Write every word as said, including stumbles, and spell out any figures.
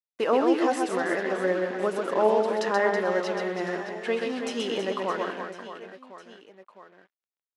The only customer in the room was an old, retired military man drinking tea in the corner.